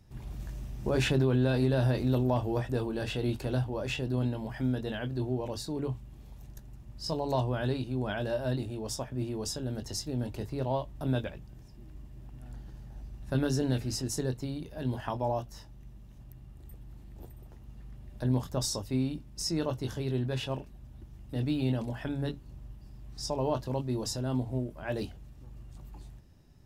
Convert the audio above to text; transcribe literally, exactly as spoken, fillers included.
وأشهد أن لا إله إلا الله وحده لا شريك له وأشهد أن محمدا عبده ورسوله صلى الله عليه وعلى آله وصحبه وسلم تسليما كثيرا. أما بعد، فما زلنا في سلسلة المحاضرات المختصة في سيرة خير البشر نبينا محمد صلوات ربي وسلامه عليه.